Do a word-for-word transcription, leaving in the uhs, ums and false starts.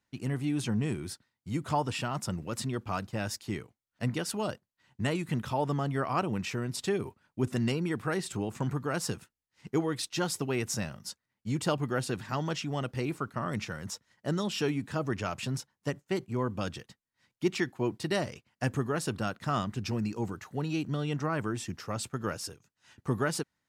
The interviews or news, you call the shots on what's in your podcast queue. And guess what? Now you can call them on your auto insurance too, with the Name Your Price tool from Progressive. It works just the way it sounds. You tell Progressive how much you want to pay for car insurance, and they'll show you coverage options that fit your budget. Get your quote today at Progressive dot com to join the over twenty-eight million drivers who trust Progressive. Progressive.